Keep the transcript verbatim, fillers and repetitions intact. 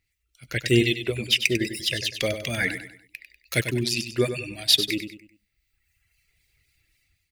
akateereddwa mu kikebe ekya kipaapaali katuuziddwa mu maaso ge.